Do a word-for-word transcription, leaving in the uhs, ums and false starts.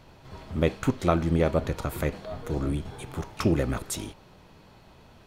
Mais toute la lumière doit être faite pour lui et pour tous les martyrs.